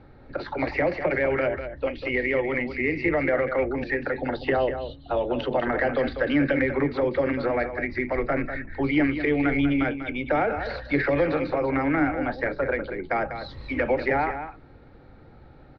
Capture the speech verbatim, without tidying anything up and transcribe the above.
dels comercials per veure doncs, si hi havia alguna incidència i vam veure que algun centre comercial, algun supermercat, doncs, tenien també grups autònoms elèctrics i, per tant, podíem fer una mínima activitat i això doncs, ens va donar una, una certa tranquil·litat. I llavors ja